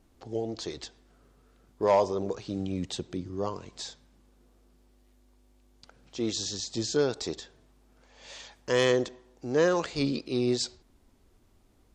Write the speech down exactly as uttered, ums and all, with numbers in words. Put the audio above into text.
wanted rather than what he knew to be right. Jesus is deserted. And now he is